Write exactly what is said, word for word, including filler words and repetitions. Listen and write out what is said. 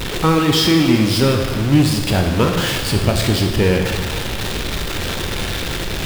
enrichir les gens musicalement. C'est parce que j'étais